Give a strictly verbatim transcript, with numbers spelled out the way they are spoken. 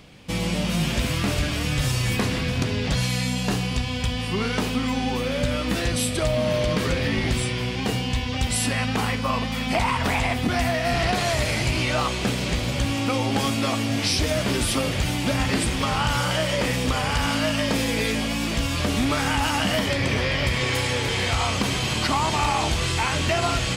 Share this hook that is mine, mine, mine. Come on, I never